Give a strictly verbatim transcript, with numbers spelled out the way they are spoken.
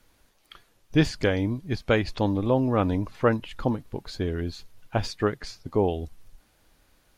This game is based on the long-running French comic book series Asterix the Gaul.